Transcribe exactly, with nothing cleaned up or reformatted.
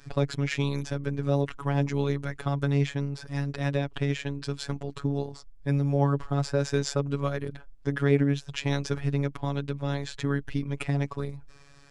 Complex machines have been developed gradually by combinations and adaptations of simple tools, and the more a process is subdivided, the greater is the chance of hitting upon a device to repeat mechanically.